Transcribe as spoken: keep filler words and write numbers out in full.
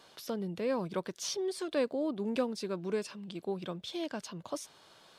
없었는데요. 이렇게 침수되고 농경지가 물에 잠기고 이런 피해가 참 컸습니다.